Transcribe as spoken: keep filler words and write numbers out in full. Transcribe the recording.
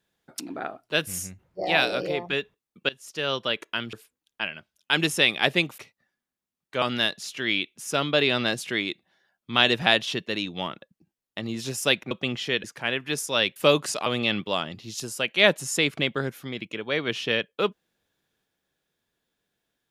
About that's mm-hmm. yeah, yeah okay yeah. but but still, like, I'm I don't know I'm just saying I think on that street somebody on that street might have had shit that he wanted, and he's just like hoping shit is kind of just like folks going in blind. He's just like, yeah, it's a safe neighborhood for me to get away with shit. Oop.